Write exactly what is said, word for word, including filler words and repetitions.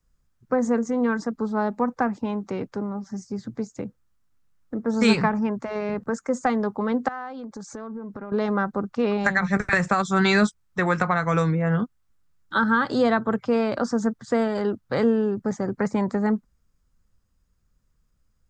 Pues el señor se puso a deportar gente, tú no sé si supiste. Empezó a Sí, sacar gente pues que está indocumentada y entonces se volvió un problema porque, sacar gente de Estados Unidos de vuelta para Colombia, ¿no? ajá, y era porque, o sea, se, se- el, el, pues el presidente se